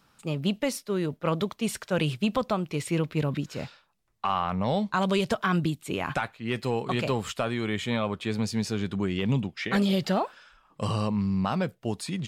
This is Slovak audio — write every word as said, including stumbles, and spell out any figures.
vypestujú produkty, z ktorých vy potom tie sirupy robíte. Áno. Alebo je to ambícia? Tak, je to, okay. je to v štádiu riešenia, lebo tiež sme si mysleli, že to bude jednoduchšie. A nie je to? Uh, máme pocit,